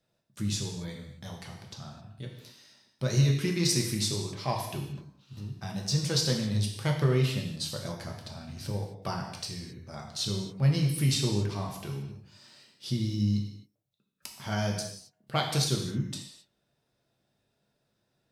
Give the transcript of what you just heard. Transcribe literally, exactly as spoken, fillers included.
free soloing El Capitan. Yep. But he had previously free soloed Half Dome. Mm-hmm. And it's interesting, in his preparations for El Capitan, he thought back to that. So when he free soloed Half Dome, he had practiced a route,